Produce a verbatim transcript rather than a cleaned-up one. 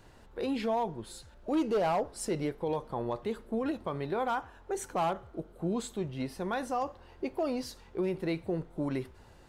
em jogos. O ideal seria colocar um water cooler para melhorar, mas claro, o custo disso é mais alto e com isso eu entrei com um cooler